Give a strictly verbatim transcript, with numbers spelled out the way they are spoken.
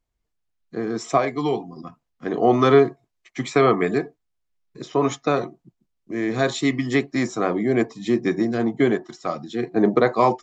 e, saygılı olmalı. Hani onları küçümsememeli. E, sonuçta e, her şeyi bilecek değilsin abi. Yönetici dediğin hani yönetir sadece. Hani bırak alt